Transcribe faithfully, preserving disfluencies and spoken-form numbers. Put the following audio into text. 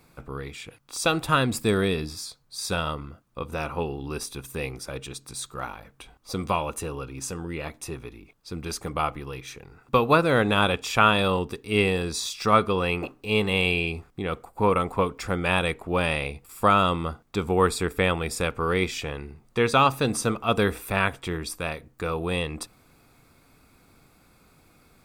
separation. Sometimes there is some of that whole list of things I just described. Some volatility, some reactivity, some discombobulation. But whether or not a child is struggling in a, you know, quote unquote traumatic way from divorce or family separation, there's often some other factors that go into